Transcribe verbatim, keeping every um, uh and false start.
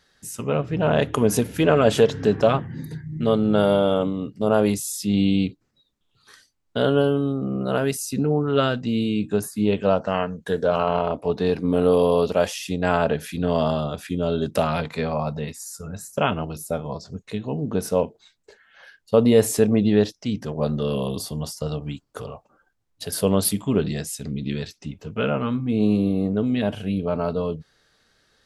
Questo però fino a- è come se fino a una certa età non, ehm, non avessi, non, non avessi nulla di così eclatante da potermelo trascinare fino a- fino all'età che ho adesso. È strano questa cosa, perché comunque so, so di essermi divertito quando sono stato piccolo. Cioè, sono sicuro di essermi divertito, però non mi, non mi arrivano ad oggi.